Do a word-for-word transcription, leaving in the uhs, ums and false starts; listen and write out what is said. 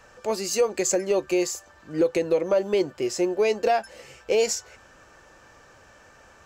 posición que salió, que es lo que normalmente se encuentra, es